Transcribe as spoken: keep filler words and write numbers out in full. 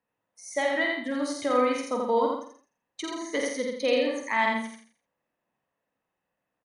Severin drew stories for both Two Fisted Tales and